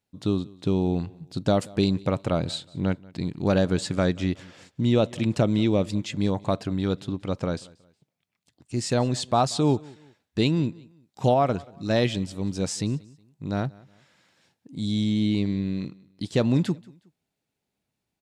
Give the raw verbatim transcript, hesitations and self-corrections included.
do, do, do Darth Bane para trás, né? Whatever, se vai de mil a trinta mil, a vinte mil, a quatro mil, é tudo para trás. Esse é um espaço bem core Legends, vamos dizer assim, né? E, e que é muito